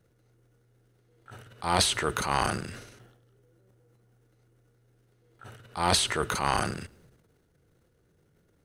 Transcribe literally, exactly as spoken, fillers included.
Astrakhan, Astrakhan.